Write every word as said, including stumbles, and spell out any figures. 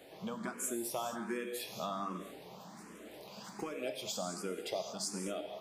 no guts inside of it. Um, quite an exercise though to chop this thing up.